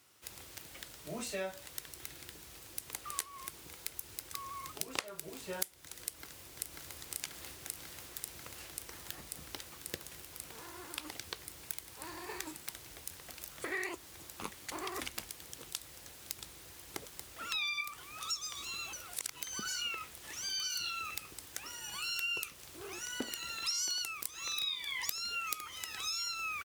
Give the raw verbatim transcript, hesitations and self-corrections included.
Буся. Буся, Буся.